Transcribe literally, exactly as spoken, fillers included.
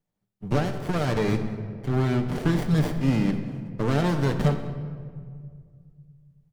Black Friday through Christmas Eve, a lot of the companies